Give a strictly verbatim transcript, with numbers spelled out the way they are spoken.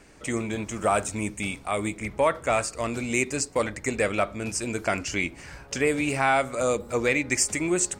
Tuned into Rajneeti, our weekly podcast on the latest political developments in the country. Today we have a, a very distinguished